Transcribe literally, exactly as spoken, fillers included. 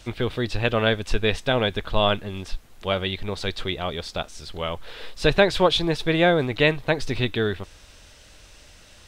And feel free to head on over to this, download the client, and whatever, you can also tweet out your stats as well. So thanks for watching this video, and again, thanks to KidGuru for